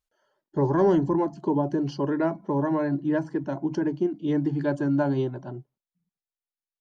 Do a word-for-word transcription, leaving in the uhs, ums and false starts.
Programa informatiko baten sorrera programaren idazketa hutsarekin identifikatzen da gehienetan.